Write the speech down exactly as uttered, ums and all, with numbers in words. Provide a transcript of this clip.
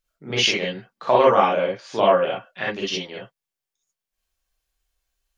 Michigan, Colorado, Florida, and Virginia.